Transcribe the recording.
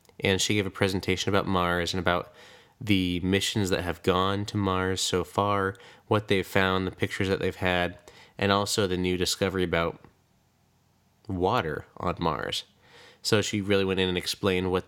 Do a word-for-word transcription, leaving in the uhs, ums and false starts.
and she gave a presentation about Mars and about the missions that have gone to Mars so far, what they've found, the pictures that they've had, and also the new discovery about water on Mars. So she really went in and explained what